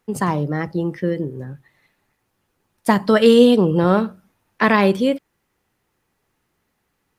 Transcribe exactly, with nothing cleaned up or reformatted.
มั่นใจมากยิ่งขึ้นเนาะ จากตัวเองเนาะ อะไรที่